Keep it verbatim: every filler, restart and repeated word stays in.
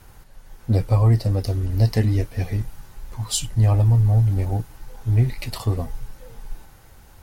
La parole est à Madame Nathalie Appéré, pour soutenir l'amendement numéro mille quatre-vingts.